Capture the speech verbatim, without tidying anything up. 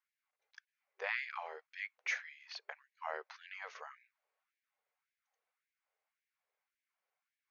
They are big trees and require plenty of room.